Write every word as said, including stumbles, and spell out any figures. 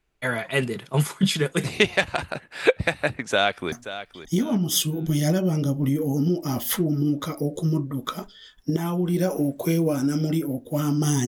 era ended, unfortunately. Yeah, exactly, exactly. Yewa Musu bwe yalabanga buli omu afuumuuka okumudduka n'awulira okwewaana muli okw'amaanyi.